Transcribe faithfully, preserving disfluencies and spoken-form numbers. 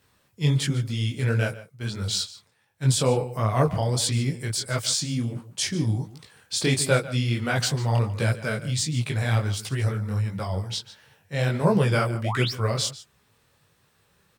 into the internet business. And so uh, our policy, it's F C two, states that the maximum amount of debt that E C E can have is three hundred million dollars. And normally that would be good for us.